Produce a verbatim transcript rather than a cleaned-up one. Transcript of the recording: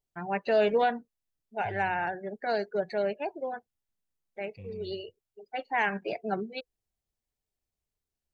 ở ngoài trời luôn, gọi là Ừ. giếng trời cửa trời hết luôn. Đấy Ừ. thì khách hàng tiện ngắm view.